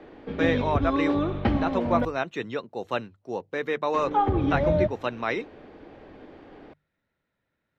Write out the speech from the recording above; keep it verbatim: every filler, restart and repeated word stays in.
pê o vê đã thông qua phương án chuyển nhượng cổ phần của pê vê Power tại công ty cổ phần máy